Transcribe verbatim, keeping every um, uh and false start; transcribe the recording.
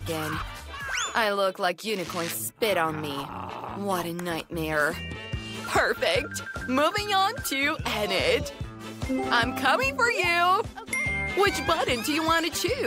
again. I look like unicorns spit on me. What a nightmare. Perfect! Moving on to edit. I'm coming for you! Which button do you want to choose?